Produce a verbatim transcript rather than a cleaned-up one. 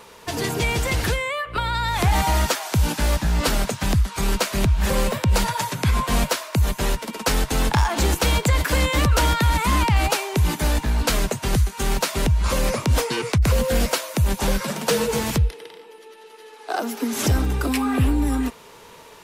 I've been stuck on